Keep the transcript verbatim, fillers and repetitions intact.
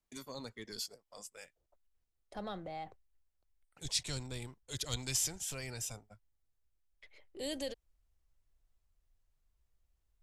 yedi falan hak ediyorsun en fazla yani. Tamam be. üç iki öndeyim. üç öndesin. Sıra yine sende. Iğdır